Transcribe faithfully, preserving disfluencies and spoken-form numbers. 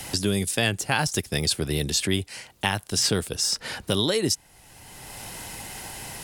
is doing fantastic things for the industry at the surface. The latest